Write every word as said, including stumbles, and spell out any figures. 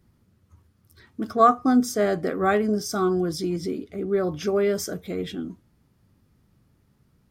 McLaughlin said that writing the song was easy, a real joyous occasion.